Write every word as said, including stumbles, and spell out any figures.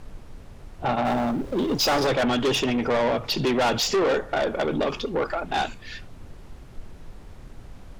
Um, it sounds like I'm auditioning to grow up to be Rod Stewart. I, I would love to work on that.